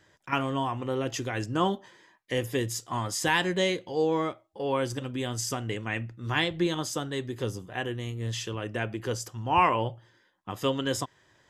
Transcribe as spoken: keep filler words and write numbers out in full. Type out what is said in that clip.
I don't know. I'm going to let you guys know if it's on Saturday or or it's going to be on Sunday. It might, might be on Sunday because of editing and shit like that, because tomorrow I'm filming this on